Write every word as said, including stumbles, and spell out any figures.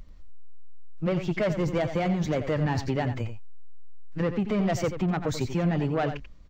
Bélgica es desde hace años la eterna aspirante. Repite en la séptima posición al igual que